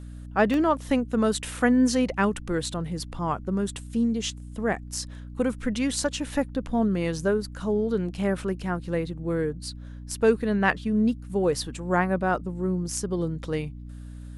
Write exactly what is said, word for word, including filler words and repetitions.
I do not think the most frenzied outburst on his part, the most fiendish threats, could have produced such effect upon me as those cold and carefully calculated words, spoken in that unique voice which rang about the room sibilantly.